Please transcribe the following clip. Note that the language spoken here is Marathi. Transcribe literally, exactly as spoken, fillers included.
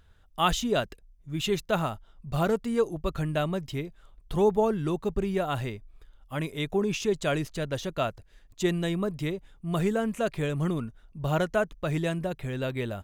आशियात, विशेषतहा भारतीय उपखंडामध्ये थ्रोबॉल लोकप्रिय आहे आणि एकोणीसशे चाळीसच्या दशकात चेन्नईमध्ये महिलांचा खेळ म्हणून भारतात पहिल्यांदा खेळला गेला.